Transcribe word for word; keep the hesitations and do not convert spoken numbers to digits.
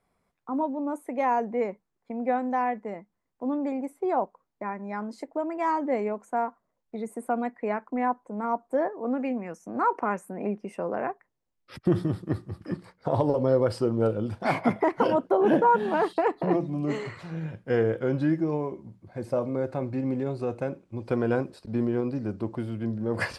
Ama bu nasıl geldi? Kim gönderdi? Bunun bilgisi yok. Yani yanlışlıkla mı geldi yoksa birisi sana kıyak mı yaptı, ne yaptı? Onu bilmiyorsun. Ne yaparsın ilk iş olarak? Ağlamaya başlarım herhalde. Mutluluktan mı? Mutluluk. Ee, öncelikle o hesabıma yatan bir milyon zaten muhtemelen işte bir milyon değil de dokuz yüz bin bilmem kaç